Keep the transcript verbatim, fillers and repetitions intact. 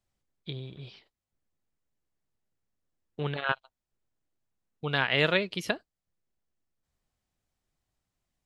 Y una, una R, quizá.